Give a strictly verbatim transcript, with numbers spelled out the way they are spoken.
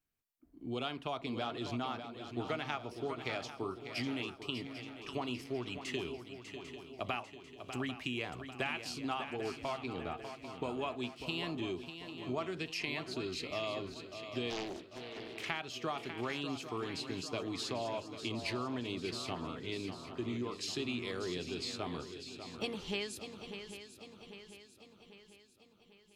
What I'm talking about is not, we're going to have a forecast for June eighteenth, twenty forty-two, about three p m That's not what we're talking about. But what we can do, what are the chances of the catastrophic rains, for instance, that we saw in Germany this summer, in the New York City area this summer? In his, in his, in his.